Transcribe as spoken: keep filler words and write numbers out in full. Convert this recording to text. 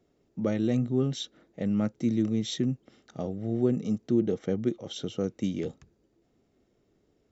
bilinguals and multilingualism are woven into the fabric of society here